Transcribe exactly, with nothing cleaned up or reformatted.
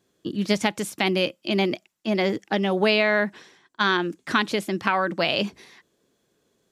You just have to spend it in an in a, an aware, um, conscious, empowered way.